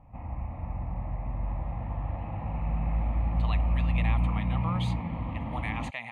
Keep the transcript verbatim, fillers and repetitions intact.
to like really get after my numbers, and one ask I